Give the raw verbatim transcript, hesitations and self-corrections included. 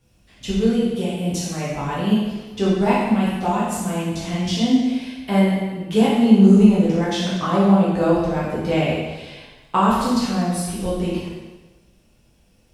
to really get into my body, direct my thoughts, my intention, and get me moving in the direction I want to go throughout the day. Oftentimes people think